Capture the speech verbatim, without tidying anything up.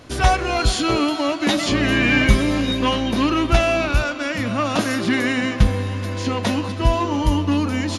Sarhoşuma biçim doldur be meyhaneci, çabuk doldur iç.